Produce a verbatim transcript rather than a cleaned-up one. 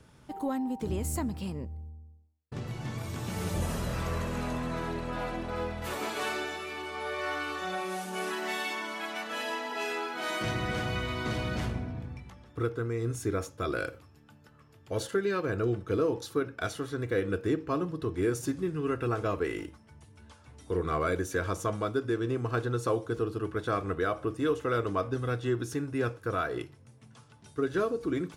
ගුවන් විදුලිය සමගින් ප්‍රථමයෙන් සිරස්තල ඔස්ට්‍රේලියාව ඇනවුම් කළ ඔක්ස්ෆර්ඩ් ඇස්ට්‍රාසෙනිකා එන්නතේ පළමු තොගය සිඩ්නි නුවරට ළඟා වේ. කොරෝනා වෛරසය හා සම්බන්ධ දෙවෙනි මහජන සෞඛ්‍ය තොරතුරු ප්‍රචාරණ ව්‍යාපෘතිය ඔස්ට්‍රේලියානු මධ්‍යම රජය විසින් දියත් කරයි. ප්‍රජාව තුළින්